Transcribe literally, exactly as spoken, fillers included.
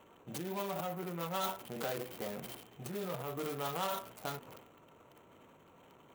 じゅうごの歯車がにかい危険、じゅうの歯車がさん